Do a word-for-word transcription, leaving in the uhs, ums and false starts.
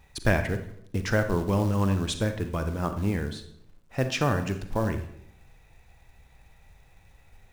Fitzpatrick, a trapper well known and respected by the mountaineers, had charge of the party.